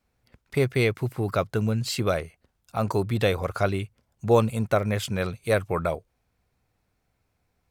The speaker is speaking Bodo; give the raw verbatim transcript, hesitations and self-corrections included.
फे-फे-फु-फु गाबदोंमोन सिबाय आंखौ बिदाय हरखालि बन इन्टारनेशनेल एयारपर्टआव।